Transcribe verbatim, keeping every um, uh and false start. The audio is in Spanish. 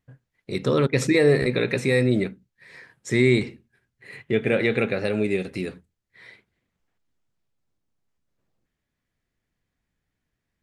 Y todo lo que hacía de, lo que hacía de niño. Sí, yo creo, yo creo que va a ser muy divertido.